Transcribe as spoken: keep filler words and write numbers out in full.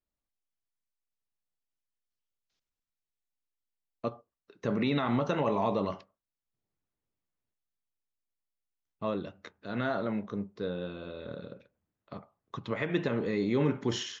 أك- تمرين عامة ولا عضلة؟ هقول لك انا لما كنت آه، كنت بحب تم- يوم البوش.